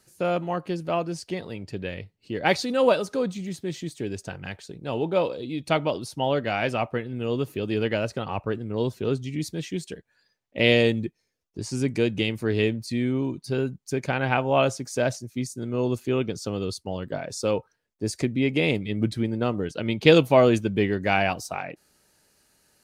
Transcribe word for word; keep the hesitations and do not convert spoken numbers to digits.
uh, Marquez Valdes-Scantling today here. Actually, you know what? Let's go with Juju Smith-Schuster this time, actually. No, we'll go. You talk about the smaller guys operating in the middle of the field. The other guy that's going to operate in the middle of the field is Juju Smith-Schuster. And this is a good game for him to, to, to kind of have a lot of success and feast in the middle of the field against some of those smaller guys. So this could be a game in between the numbers. I mean, Caleb Farley's the bigger guy outside.